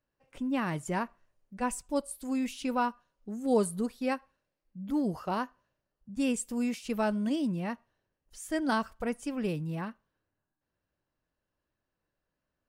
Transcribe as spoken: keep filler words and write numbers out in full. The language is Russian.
князя, господствующего в воздухе, духа, действующего ныне в сынах противления,